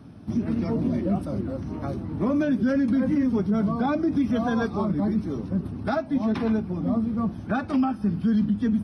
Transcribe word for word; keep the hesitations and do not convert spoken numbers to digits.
რომელიც ძველი ბიჭი იყო ჩვენ გამიწი შეტელეფონი ბიჭო გატი შეტელეფონი რატომ ახსენ ძველი ბიჭები